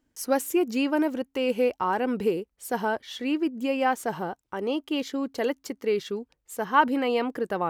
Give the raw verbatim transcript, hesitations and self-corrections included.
स्वस्य जीवनवृत्तेः आरम्भे सः श्रीविद्यया सह अनेकेषु चलच्चित्रेषु सहाभिनयं कृतवान्।